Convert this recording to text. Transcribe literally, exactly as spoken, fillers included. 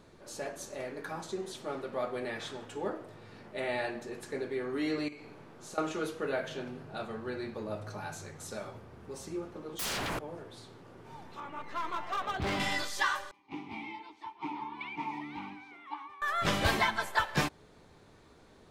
sets and the costumes from the Broadway National Tour, and it's going to be a really sumptuous production of a really beloved classic. So we'll see you at the Little Shop of Horrors. Come on, come on, come on, Little Shop. You'll never stop.